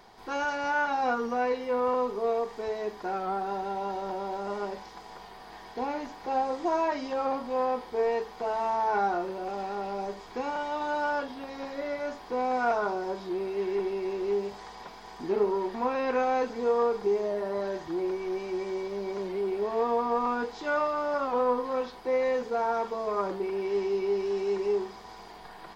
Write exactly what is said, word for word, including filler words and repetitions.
Talayo petas, das talayo petas, скажи, скажи, друг мой разлюбезный, о чего ж ты заболел?